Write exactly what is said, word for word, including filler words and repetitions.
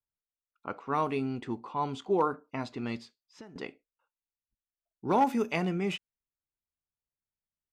According to ComScore estimates Sunday, raw fuel animation